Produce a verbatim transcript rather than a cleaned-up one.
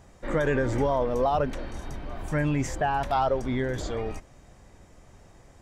credit as well. A lot of friendly staff out over here, so